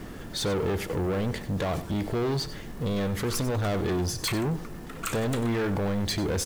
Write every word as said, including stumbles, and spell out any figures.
So if rank dot equals, and first thing we'll have is two, then we are going to